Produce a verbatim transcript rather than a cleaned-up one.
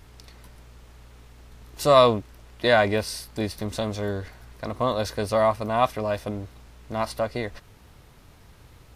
So, yeah, I guess these tombstones are kind of pointless because they're off in the afterlife and not stuck here.